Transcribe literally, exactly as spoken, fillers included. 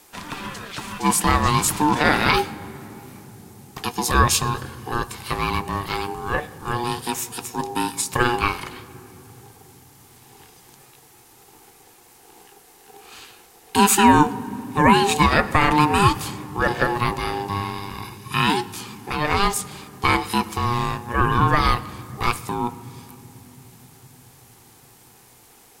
This level is too high. It is also not available anymore, only if it would be stronger. If you reach the upper limit, one hundred eight megahertz, then it uh, will over back to